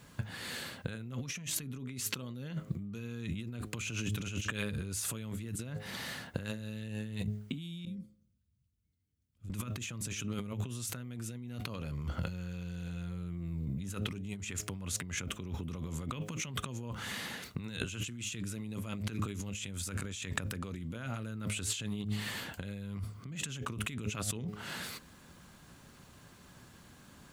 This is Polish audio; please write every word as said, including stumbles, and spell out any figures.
no, usiąść z tej drugiej strony, by jednak poszerzyć troszeczkę swoją wiedzę i w dwa tysiące siódmym roku zostałem egzaminatorem i zatrudniłem się w Pomorskim Ośrodku Ruchu Drogowego. Początkowo rzeczywiście egzaminowałem tylko i wyłącznie w zakresie kategorii B, ale na przestrzeni myślę, że krótkiego czasu